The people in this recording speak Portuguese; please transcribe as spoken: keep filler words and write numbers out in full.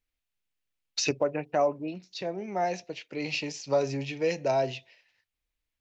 Você pode achar alguém que te ame mais pra te preencher esse vazio de verdade.